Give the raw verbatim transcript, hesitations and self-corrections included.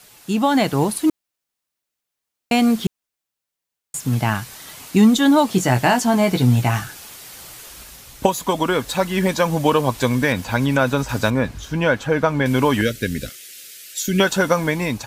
이번에도 순된 기자였습니다. 윤준호 기자가 전해드립니다. 포스코그룹 차기 회장 후보로 확정된 장인하전 사장은 순혈 철강맨으로 요약됩니다. 순혈 철강맨인